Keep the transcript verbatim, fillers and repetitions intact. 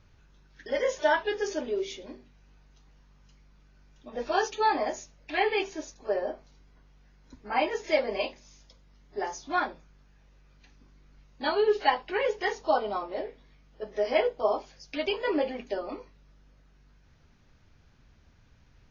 Let us start with the solution. The first one is twelve x square minus seven x plus one. Now we will factorize this polynomial with the help of splitting the middle term.